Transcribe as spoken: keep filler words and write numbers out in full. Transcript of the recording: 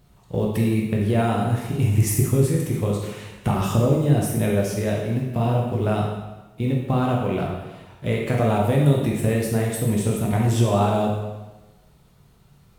ότι, παιδιά, δυστυχώς ή ευτυχώς, τα χρόνια στην εργασία είναι πάρα πολλά. Είναι πάρα πολλά. Ε, καταλαβαίνω ότι θες να έχεις το μισθό σου, να κάνεις ζωάρα